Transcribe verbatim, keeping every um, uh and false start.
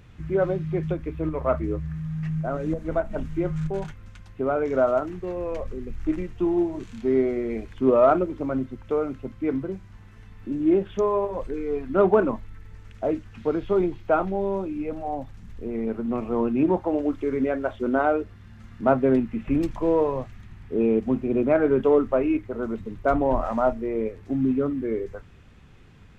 efectivamente esto hay que hacerlo rápido. A medida que pasa el tiempo, se va degradando el espíritu de ciudadano que se manifestó en septiembre, y eso eh, no es bueno. Hay, por eso instamos y hemos eh, nos reunimos como multigremial nacional, más de veinticinco eh, multigremiales de todo el país, que representamos a más de un millón de personas